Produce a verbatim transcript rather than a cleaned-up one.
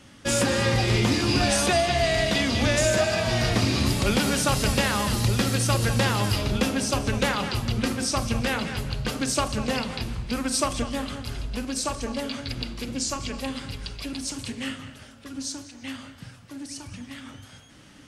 Say you will. Say you will. A little bit softer now. A little bit softer now. A little bit softer now. A little bit softer now. A little bit softer now. A little bit softer now. A little bit softer now. A little bit softer now. A little bit softer now. A little bit softer now. A little bit softer now.